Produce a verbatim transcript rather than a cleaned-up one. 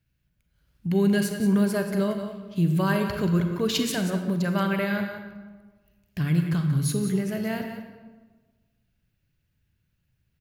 Bonus उणो जातलो ही वायट खबर कशी सांगप म्हज्या वांगड्यांक? तांणी कामच सोडलें जाल्यार?